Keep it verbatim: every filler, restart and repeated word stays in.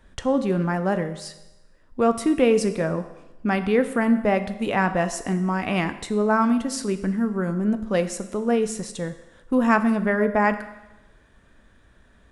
Told you in my letters. Well, two days ago, my dear friend begged the abbess and my aunt to allow me to sleep in her room in the place of the lay sister, who, having a very bad